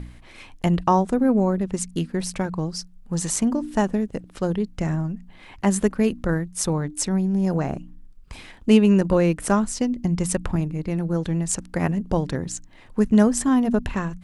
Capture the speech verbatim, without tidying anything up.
and all the reward of his eager struggles was a single feather that floated down as the great bird soared serenely away, leaving the boy exhausted and disappointed in a wilderness of granite boulders, with no sign of a path